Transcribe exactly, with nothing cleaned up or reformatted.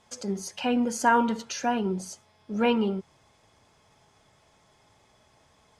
distance came the sound of trains, ringing.